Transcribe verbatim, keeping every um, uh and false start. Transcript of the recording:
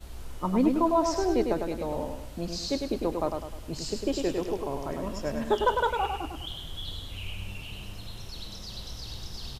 アメリカは住んでたけど、ミシシッピとか、ミシシッピ州どこかわかります？